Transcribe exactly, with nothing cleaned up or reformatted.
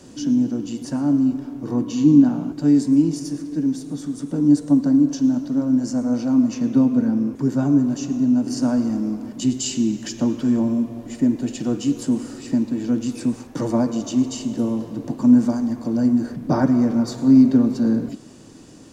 naszymi rodzicami. Rodzina to jest miejsce, w którym w sposób zupełnie spontaniczny, naturalny zarażamy się dobrem, wpływamy na siebie nawzajem. Dzieci kształtują świętość rodziców. Świętość rodziców prowadzi dzieci do, do pokonywania kolejnych barier na swojej drodze.